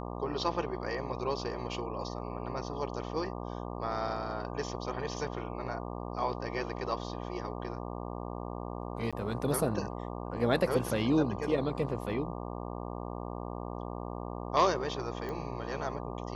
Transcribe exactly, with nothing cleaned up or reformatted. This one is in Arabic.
كل سفر بيبقى يا اما دراسه يا اما شغل اصلا، انما سفر ترفيهي ما لسه بصراحه نفسي اسافر ان انا اقعد اجازه كده افصل فيها وكده. اوكي، طب انت طب انت مثلا جامعتك طب في انت سافرت قبل الفيوم، في كده؟ اماكن في الفيوم؟ اه يا باشا، ده الفيوم مليانه اماكن كتير.